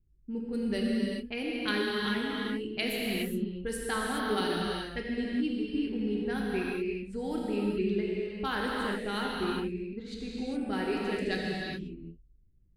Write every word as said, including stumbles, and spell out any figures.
Mukundan N I I A S ਨੂੰ ਪ੍ਰਸਤਾਵਾਂ ਦੁਆਰਾ ਤਕਨੀਕੀ ਵਿੱਤੀ ਉਮੀਦਾਂ ਤੇ ਜ਼ੋਰ ਦੇਣ ਦੇ ਲਈ ਭਾਰਤ ਸਰਕਾਰ ਦੇ ਦ੍ਰਿਸ਼ਟੀਕੋਣ ਬਾਰੇ ਚਰਚਾ ਕੀਤੀ।